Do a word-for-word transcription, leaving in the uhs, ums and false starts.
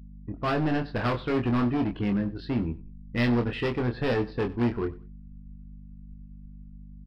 In five minutes the house surgeon on duty came in to see me, and with a shake of his head said briefly,